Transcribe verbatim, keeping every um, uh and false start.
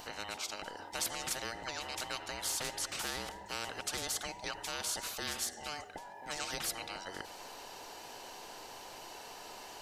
This means that you need to get those subs clear and telescope your passive face. No, no, your hips may hurt.